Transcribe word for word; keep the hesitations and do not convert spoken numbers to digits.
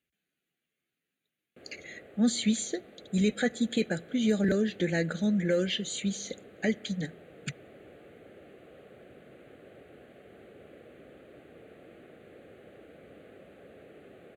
En Suisse, il est pratiqué par plusieurs loges de la Grande Loge suisse Alpina.